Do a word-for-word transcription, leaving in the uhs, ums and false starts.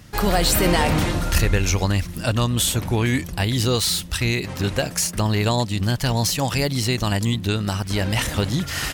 Courage Sénac. Très belle journée. Un homme secouru à Izos, près de Dax, dans les Landes. Une intervention réalisée dans la nuit de mardi à mercredi.